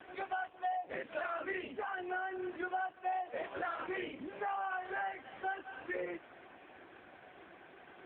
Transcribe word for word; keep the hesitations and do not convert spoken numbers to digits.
İslami, canan güvenle İslami, nalet tasbih.